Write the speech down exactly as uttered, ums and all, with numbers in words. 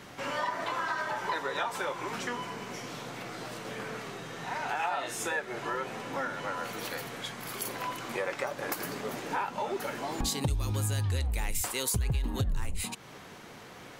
Hey, bro, y'all sell Blue Chew? I have seven, bro. Word, word, word. Yeah, they got that. How old are you? She knew I was a good guy, still slinging wood. I